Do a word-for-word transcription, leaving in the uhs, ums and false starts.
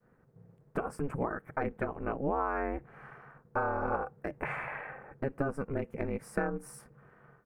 doesn't work. I don't know why. Uh, it, it doesn't make any sense.